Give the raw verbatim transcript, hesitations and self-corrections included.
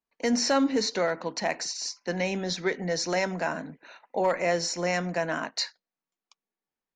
In some historical texts, the name is written as Lamgan or as Lamganat.